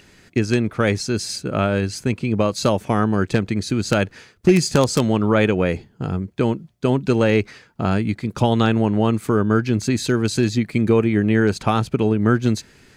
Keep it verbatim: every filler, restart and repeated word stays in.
is in crisis, uh, is thinking about self-harm or attempting suicide, please tell someone right away. Um, don't don't delay. Uh, you can call nine one one for emergency services. You can go to your nearest hospital emergency.